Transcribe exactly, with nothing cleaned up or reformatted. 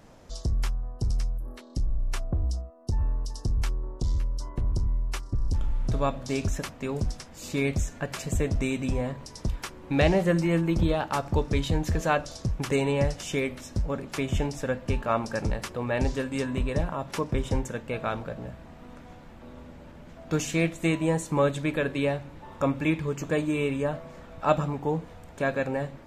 तो आप देख सकते हो शेड्स अच्छे से दे दिए हैं। मैंने जल्दी जल्दी किया, आपको पेशेंस के साथ देने हैं शेड्स और पेशेंस रख के काम करना है। तो मैंने जल्दी जल्दी किया, आपको पेशेंस रख के काम करना है। तो शेड्स दे दिया, स्मर्ज भी कर दिया, कंप्लीट हो चुका है ये एरिया। अब हमको क्या करना है,